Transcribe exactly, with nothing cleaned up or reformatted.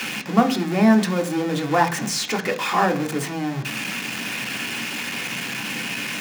The monkey ran towards the image of wax and struck it hard with his hand.